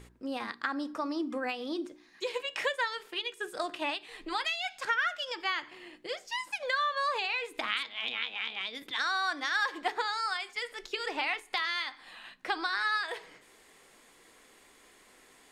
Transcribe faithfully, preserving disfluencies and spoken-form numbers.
Yeah, Amikomi braid. Yeah, because I'm a phoenix is okay. What are you talking about? It's just a normal hairstyle. No, no, no. It's just a cute hairstyle. Come on.